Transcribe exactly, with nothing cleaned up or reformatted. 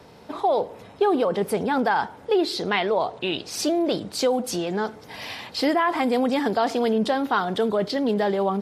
后又有着怎样的历史脉络与心理纠结呢？时事大家谈节目今天很高兴为您专访中国知名的流亡